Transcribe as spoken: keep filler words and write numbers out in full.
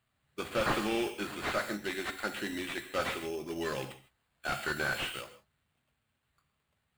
The festival is the second biggest country music festival in the world, after Nashville.